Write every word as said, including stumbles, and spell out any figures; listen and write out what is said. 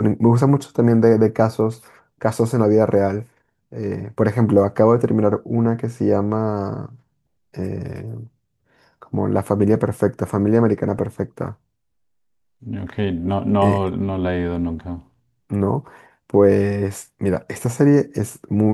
Me gusta mucho también de, de casos, casos en la vida real. Eh, por ejemplo, acabo de terminar una que se llama eh, como La familia perfecta, familia americana perfecta. Ok, no, Eh, no, no la he ido nunca. ¿no? Pues mira, esta serie es muy,